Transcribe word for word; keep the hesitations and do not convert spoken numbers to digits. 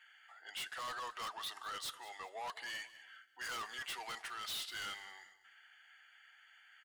in Chicago, Doug was in grad school in Milwaukee. We had a mutual interest in